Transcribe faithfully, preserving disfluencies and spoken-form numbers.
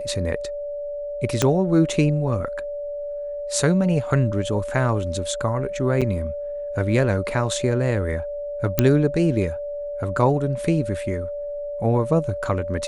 isn't it? It is all routine work. So many hundreds or thousands of scarlet geranium, of yellow calceolaria, of blue lobelia, of golden feverfew, or of other coloured materials.